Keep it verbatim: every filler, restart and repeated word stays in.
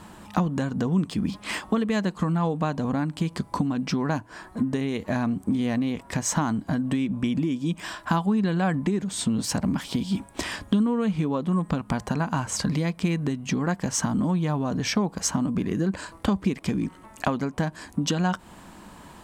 او دردونکي وي. ولې بیا د کرونا وبا دوران کې کومه جوړه د یعنی کسان دوی بیلیږي هغوی له لا ډېرو ستونزو سره مخ کېږي. د نورو هیوادونو پر پرتله استرالیا کې د جوړه کسانو یا واده شوو کسانو بیلیدل توپیر کوي او دلته جلا